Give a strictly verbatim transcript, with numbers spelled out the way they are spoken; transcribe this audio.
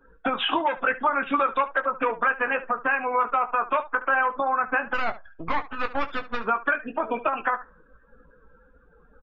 Тъжкува прехвърля удар, топката се обрете, не спасяемо вратата, топката е отново на центъра, гости започват за трети път оттам как